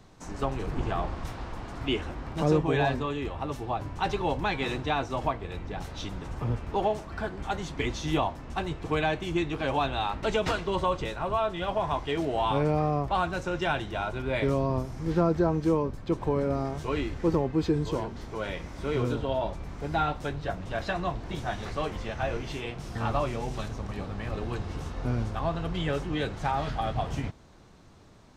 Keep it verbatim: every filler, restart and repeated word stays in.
始终有一条裂痕。那车回来的时候就有，他都不换啊。结果卖给人家的时候换给人家新的。嗯、我说看啊，你是北七哦，啊你回来第一天你就可以换了啊，而且不能多收钱。他说、啊、你要换好给我啊，对啊，包含在车价里啊，对不对？对啊，那他这样就就亏啦。所以为什么不先爽？对，所以我就说。跟大家分享一下，像那种地毯，有时候以前还有一些卡到油门什么有的没有的问题，嗯，然后那个密合度也很差，会跑来跑去。